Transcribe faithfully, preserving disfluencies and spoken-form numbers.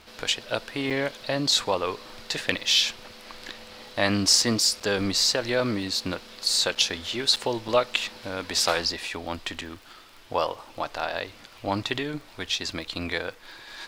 push it up here and swallow to finish. And since the mycelium is not such a useful block, uh, besides if you want to do, well, what I want to do, which is making a